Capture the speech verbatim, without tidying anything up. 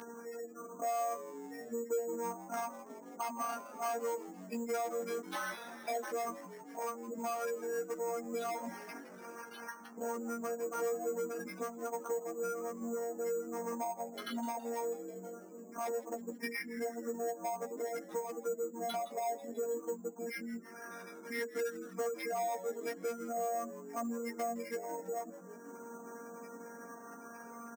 Amerikanische